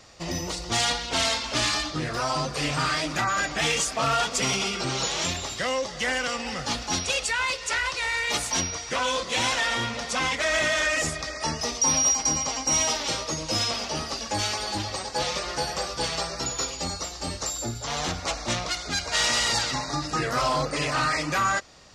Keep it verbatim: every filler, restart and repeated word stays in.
We're all behind our baseball team. Go get 'em, Detroit Tigers! Go get 'em, Tigers! We're all behind our